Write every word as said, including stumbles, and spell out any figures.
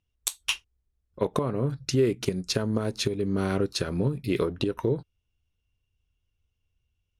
Okono tye i kin cam ma Acholi maro camo i odiko.